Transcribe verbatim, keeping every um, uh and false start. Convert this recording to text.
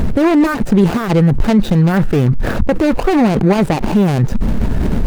They were not to be had in the Punch and Murphy, but their equivalent was at hand.